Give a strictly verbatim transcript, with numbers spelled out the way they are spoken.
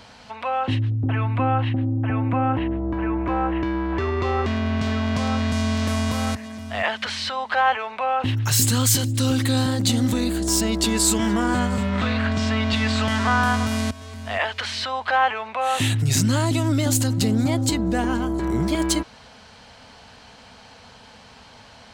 Это, сука, любовь. Остался только один выход — сойти с ума. Выход — сойти с ума. Это, сука, любовь. Не знаю места, где нет тебя, нет тебя.